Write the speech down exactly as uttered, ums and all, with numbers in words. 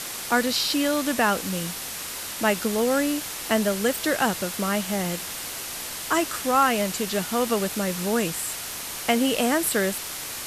art a shield about me, my glory and the lifter up of my head. I cry unto Jehovah with my voice, and he answereth